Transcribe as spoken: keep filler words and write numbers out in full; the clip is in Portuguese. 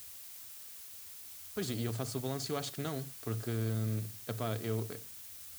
Pois, e eu faço o balanço e eu acho que não, porque, epá, eu,